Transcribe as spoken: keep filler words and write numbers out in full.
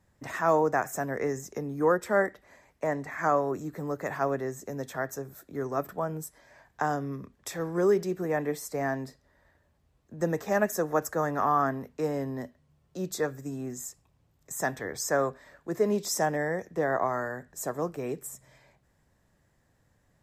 how that center is in your chart and how you can look at how it is in the charts of your loved ones, um, to really deeply understand the mechanics of what's going on in each of these centers. So within each center, there are several gates.